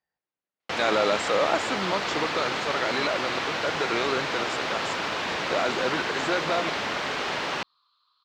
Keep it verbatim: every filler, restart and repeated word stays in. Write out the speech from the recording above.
لا لا لا س- احسن ماتش برضه عايز اتفرج عليه، لا لما كنت قد الرياضه انت نفسك احسن. عايز اقابل ازيك بقى